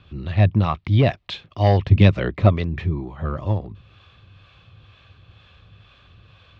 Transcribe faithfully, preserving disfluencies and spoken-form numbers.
had not yet altogether come into her own.